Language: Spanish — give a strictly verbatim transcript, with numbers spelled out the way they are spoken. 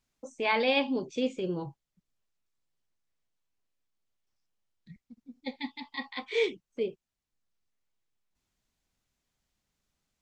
Sociales muchísimo. Sí.